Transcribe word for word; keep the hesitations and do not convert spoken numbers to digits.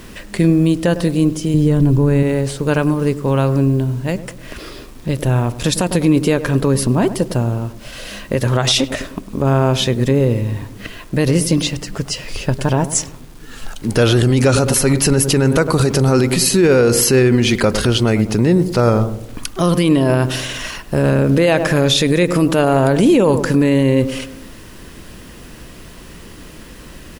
Kumitatu gintian goe Zugarramurdiko lagunek, eta prestatu gintiak kantu ezun bait, eta eta horasik, ba segure berriz dintxetukutiak ataratzen. Eta Jeremi Garrat ezagutzen ez tienentako jaiten haldekuzu, ze musika tresna egiten den, eta... Ordin, beak segure konta liok, me...